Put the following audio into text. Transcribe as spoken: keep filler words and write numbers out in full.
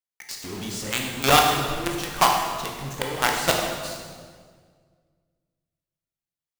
You'll be saying we ought to encourage Jakarta to take control ourselves.